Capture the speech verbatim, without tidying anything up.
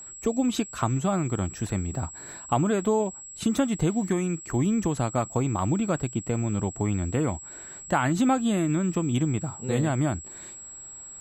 조금씩 감소하는 그런 추세입니다. 아무래도 신천지 대구 교인 교인 조사가 거의 마무리가 됐기 때문으로 보이는데요. 근데 안심하기에는 좀 이릅니다. 네. 왜냐하면